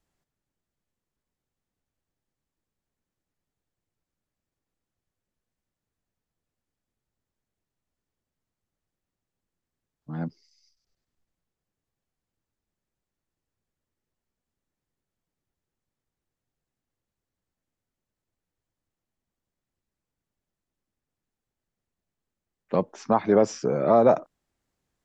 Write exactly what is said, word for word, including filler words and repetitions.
تمام. طب تسمح لي بس اه لا